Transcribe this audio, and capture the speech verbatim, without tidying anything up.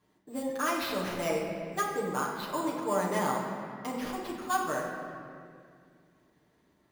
Then I shall say, nothing much, only Coronel, and such a clever.